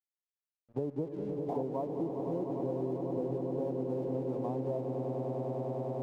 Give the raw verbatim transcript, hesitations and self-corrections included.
They didn't, they liked it, they, they said they made their mind up.